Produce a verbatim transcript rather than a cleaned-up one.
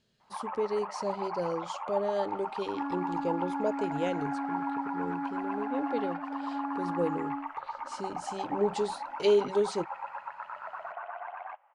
súper exagerados para lo que implican los materiales, como que no entiendo muy bien, pero pues bueno, sí, sí, muchos eh, los